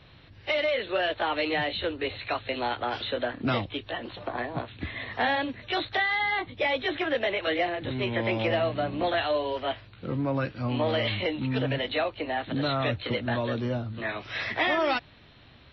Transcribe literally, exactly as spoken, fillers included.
It is worth having, yeah. I shouldn't be scoffing like that, should I? No. fifty pence, my ass. Um, just, uh, yeah, just give it a minute, will you? I just need to think it over, mull it over. Uh, mull it over. Mull it. It could have been a joke in there for the no, scripting it better. Mull it, yeah. No. Um, All right.